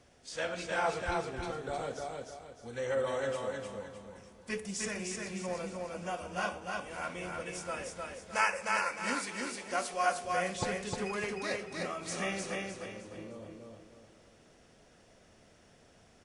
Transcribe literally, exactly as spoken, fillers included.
seventy thousand people turned to us when they heard our intro. fifty Cent, he's on, on another level, you know what I mean? But it's like, not, not music, music. That's why it's why shifted to where they did, you know what I'm saying?